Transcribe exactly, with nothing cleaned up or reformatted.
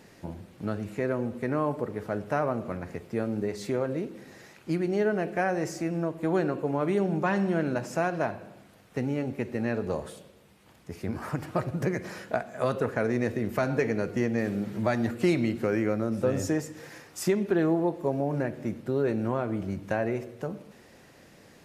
Nos dijeron que no porque faltaban con la gestión de Scioli y vinieron acá a decirnos que bueno, como había un baño en la sala, tenían que tener dos. Dijimos, no, no, otros jardines de infantes que no tienen baños químicos, digo, ¿no? Entonces, sí. Siempre hubo como una actitud de no habilitar esto.